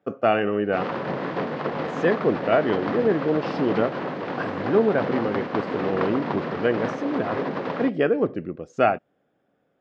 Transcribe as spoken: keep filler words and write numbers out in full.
Totale novità. Se al contrario viene riconosciuta, allora prima che questo nuovo input venga assimilato richiede molti più passaggi.